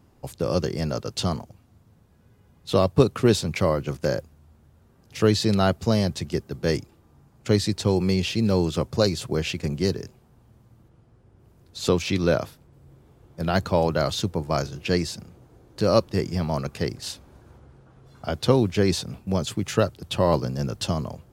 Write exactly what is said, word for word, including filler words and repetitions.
off the other end of the tunnel. So I put Chris in charge of that. Tracy and I planned to get the bait. Tracy told me she knows a place where she can get it. So she left, and I called our supervisor, Jason, to update him on the case. I told Jason once we trapped the Tarlin in the tunnel,